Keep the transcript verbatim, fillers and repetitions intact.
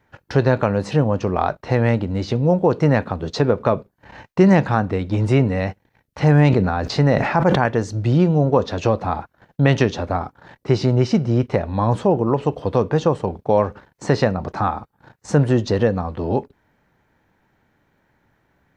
초대간로 치령원 줄라 태외기 니신 원고 디네칸도 제법급 디네칸데 인진네 태외기 나치네 헤파타이티스 B 원고 자조다 맨주자다 대신 니시 디테 망소고 롭소 고도 배ሾ소 걸 세셔나부터 섬주 제레나도